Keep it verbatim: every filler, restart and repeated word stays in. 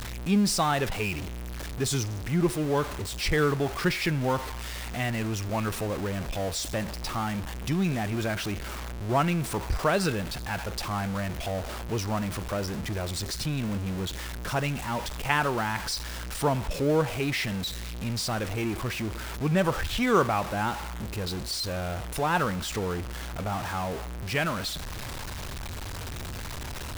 Inside of Haiti. This is beautiful work. It's charitable Christian work, and it was wonderful that Rand Paul spent time doing that. He was actually running for president at the time. Rand Paul was running for president in two thousand sixteen when he was cutting out cataracts from poor Haitians inside of Haiti. Of course, you would never hear about that because it's a flattering story about how generous